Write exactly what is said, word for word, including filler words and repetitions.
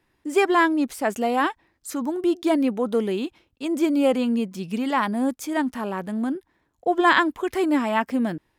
जेब्ला आंनि फिसाज्लाया सुबुं बिगियाननि बदलै इन्जिनियारिंनि डिग्री लानो थिरांथा लादोंमोन अब्ला आं फोथायनो हायाखैमोन।